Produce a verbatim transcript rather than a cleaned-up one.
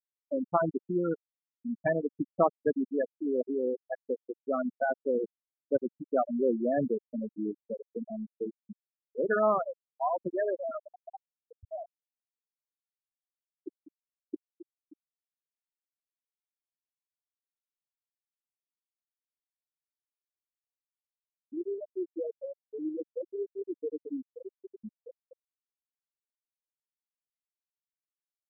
and trying to hear kind of the two talks W D S C here, access to John Sasso, W T J and Will Yandis interviews that have been on the station. Later on, all together now.